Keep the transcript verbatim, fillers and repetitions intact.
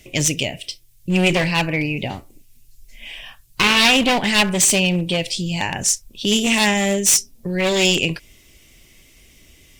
is a gift. You either have it or you don't. I don't have the same gift he has. He has really